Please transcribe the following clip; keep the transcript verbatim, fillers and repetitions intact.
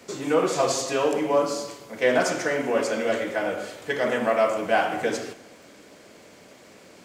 You notice how still he was? Okay, and that's a trained voice. I knew I could kind of pick on him right off the bat because